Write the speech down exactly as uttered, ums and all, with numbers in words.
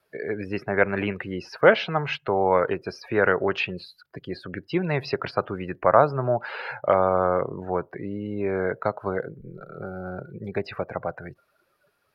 здесь, наверное, линк есть с фэшном, что эти сферы очень такие субъективные, все красоту видят по-разному. Вот. И как вы негатив отрабатываете?